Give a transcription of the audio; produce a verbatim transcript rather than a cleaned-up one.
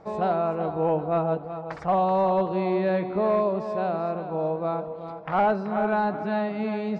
سر بود ساقی کوثر بود حضرت عیسی